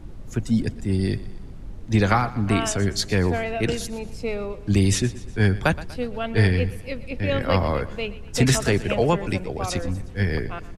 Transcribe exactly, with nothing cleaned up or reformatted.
fordi at det litteraten læser skal jo helst læse øh, bredt øh, øh, og tilstræbe et overblik over tingene. Øh,